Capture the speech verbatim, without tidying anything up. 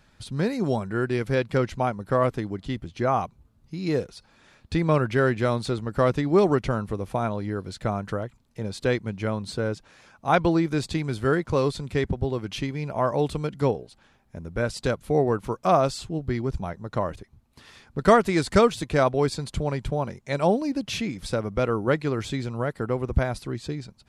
Many wondered if head coach Mike McCarthy would keep his job. He is. Team owner Jerry Jones says McCarthy will return for the final year of his contract. In a statement, Jones says, "I believe this team is very close and capable of achieving our ultimate goals, and the best step forward for us will be with Mike McCarthy." McCarthy has coached the Cowboys since twenty twenty, and only the Chiefs have a better regular season record over the past three seasons.